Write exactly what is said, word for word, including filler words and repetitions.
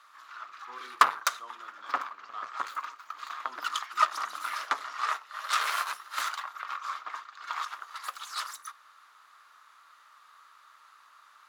According to the dominant negative is not